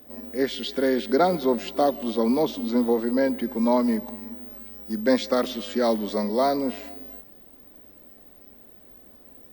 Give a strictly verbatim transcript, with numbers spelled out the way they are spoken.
estes três grandes obstáculos ao nosso desenvolvimento econômico e bem-estar social dos angolanos,